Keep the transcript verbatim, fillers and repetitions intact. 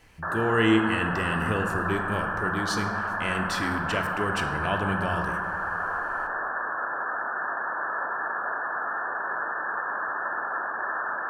Gorey and Dan Hill for uh, producing, and to Jeff Dorchin, Ronaldo Magaldi.